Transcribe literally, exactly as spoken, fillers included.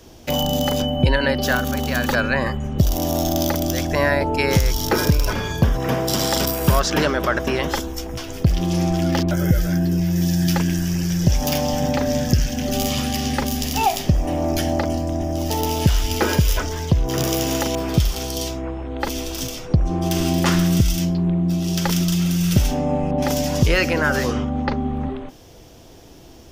इन्होंने चारपाई तैयार कर रहे हैं, देखते हैं कि कितनी कॉस्टली हमें पड़ती है। ये देखिए नाज़रीन,